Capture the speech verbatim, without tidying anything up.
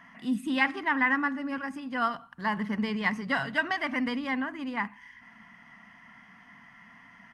Y si alguien hablara mal de mí o algo así, yo la defendería. Así, yo, yo me defendería, ¿no? Diría,